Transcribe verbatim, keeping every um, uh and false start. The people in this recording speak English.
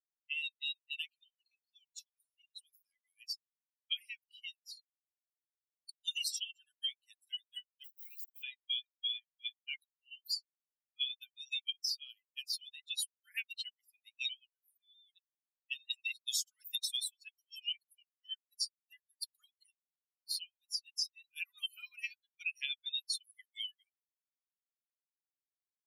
And, and, and I can only conclude two things with that, guys. I have kids. Now, these children are great kids. They're, they're, they're raised by, by, by, by pack of wolves uh, that we leave outside. And so they just ravage everything. They eat all of our food. And, and they destroy things. So as soon as I pull the microphone apart, it's, it's broken. So it's, it's, it, I don't know how it happened, but it happened. And so here we are.